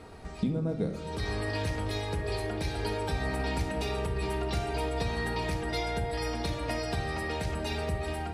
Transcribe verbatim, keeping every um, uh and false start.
и на ногах.